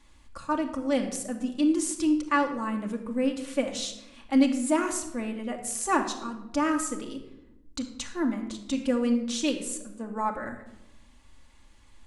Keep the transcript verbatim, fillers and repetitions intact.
caught a glimpse of the indistinct outline of a great fish, and, exasperated at such audacity, determined to go in chase of the robber.